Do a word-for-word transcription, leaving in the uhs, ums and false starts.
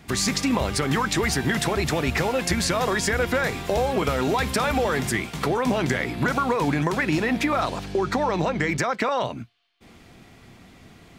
For sixty months on your choice of new twenty twenty Kona, Tucson, or Santa Fe. All with our lifetime warranty. Corum Hyundai, River Road in Meridian and Puyallup, or corum hyundai dot com.